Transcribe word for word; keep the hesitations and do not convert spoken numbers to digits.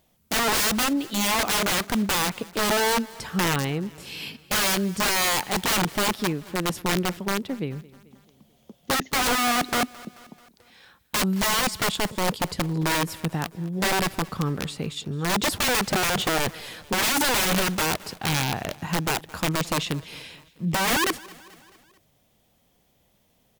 And Robin, you are welcome back any time. And uh, again, thank you for this wonderful interview. A very special thank you to Liz for that wonderful conversation. And I just wanted to mention that Liz and I had that, uh, had that conversation. The